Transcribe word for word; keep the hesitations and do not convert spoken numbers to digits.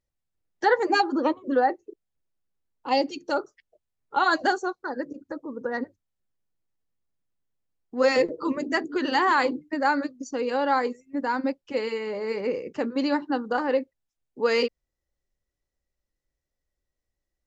تعرف انها بتغني دلوقتي على تيك توك؟ اه، عندها صفحة على تيك توك وبتغني، والكومنتات كلها عايزين ندعمك بسيارة، عايزين ندعمك، آه، كملي واحنا في ظهرك.